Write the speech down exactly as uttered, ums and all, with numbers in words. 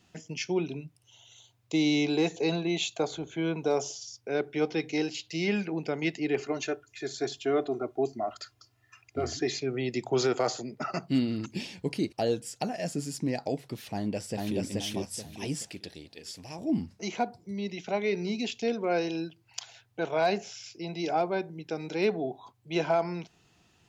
Schulden, die letztendlich dazu führen, dass äh, Piotr Geld stiehlt und damit ihre Freundschaft zerstört und kaputt macht. Das ist irgendwie die kurze Fassung. Okay, als allererstes ist mir aufgefallen, dass der Film dass der schwarz-weiß gedreht ist. Warum? Ich habe mir die Frage nie gestellt, weil bereits in die Arbeit mit dem Drehbuch, wir haben